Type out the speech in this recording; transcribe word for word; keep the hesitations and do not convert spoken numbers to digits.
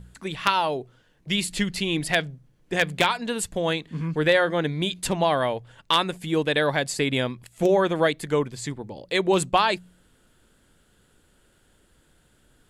how these two teams have have gotten to this point mm-hmm. where they are going to meet tomorrow on the field at Arrowhead Stadium for the right to go to the Super Bowl. It was by